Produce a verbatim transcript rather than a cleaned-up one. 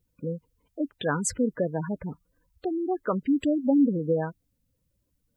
میں ایک ٹرانسفر کر رہا تھا تو میرا کمپیوٹر بند ہو گیا۔